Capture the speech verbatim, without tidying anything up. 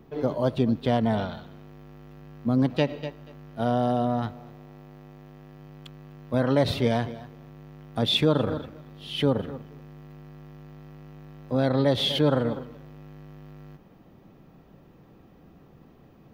ke Ocin Channel, mengecek uh, wireless ya, uh, Shure, Shure, wireless Shure.